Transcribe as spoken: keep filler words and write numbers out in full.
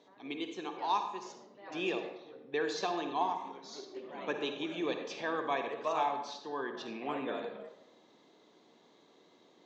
I mean, it's an office deal. They're selling Office, but they give you a terabyte of cloud storage in one go.